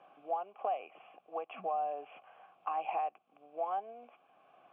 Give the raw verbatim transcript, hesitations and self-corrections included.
one place, which was I had one